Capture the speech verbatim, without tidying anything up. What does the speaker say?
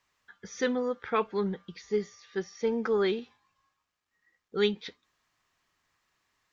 A similar problem exists for singly linked